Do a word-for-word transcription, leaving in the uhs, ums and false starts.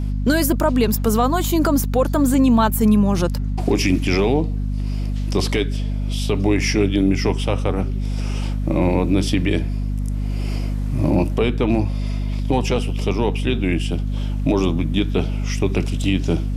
Но из-за проблем с позвоночником спортом заниматься не может. Очень тяжело таскать с собой еще один мешок сахара вот, на себе. Вот, поэтому ну, вот сейчас вот хожу, обследуюсь. Может быть, где-то что-то, какие-то